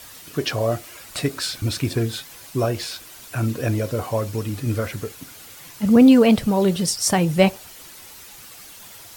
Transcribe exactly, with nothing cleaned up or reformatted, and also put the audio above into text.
which are ticks, mosquitoes, lice, and any other hard-bodied invertebrate. And when you entomologists say vector,